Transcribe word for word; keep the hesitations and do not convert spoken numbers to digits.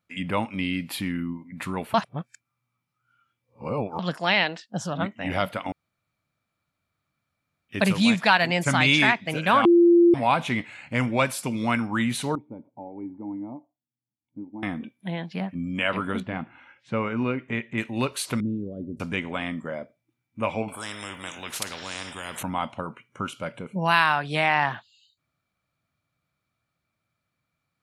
You don't need to drill for what? Well, public land. That's what I'm saying. You have to own. It's but if you've land. got an inside me, track, then you don't. I'm watching, and what's the one resource that's always going up? Is land. Land, yeah. It never goes down. So it look it, it looks to me like it's a big land grab. The whole green movement looks like a land grab from my per- perspective. Wow, yeah.